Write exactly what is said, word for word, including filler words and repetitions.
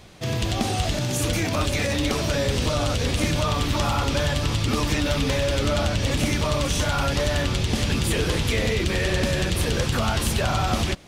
So keep on getting your paper and keep on climbing. Look in the mirror and keep on shining until the game ends, till the clock stops.